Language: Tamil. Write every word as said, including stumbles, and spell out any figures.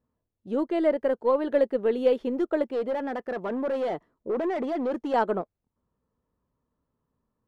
யூகேல இருக்கிற கோவில்களுக்கு வெளியே ஹிந்துக்களுக்கு எதிராக நடக்கிற வன்முறைய உடனடியா நிறுத்தியாகணும்.